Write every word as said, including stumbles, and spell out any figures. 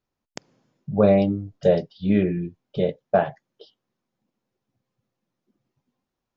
When did you get back?